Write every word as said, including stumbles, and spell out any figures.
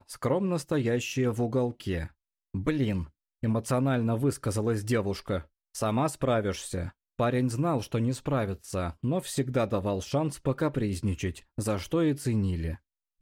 скромно стоящие в уголке. «Блин», – эмоционально высказалась девушка. «Сама справишься». Парень знал, что не справится, но всегда давал шанс покапризничать, за что и ценили.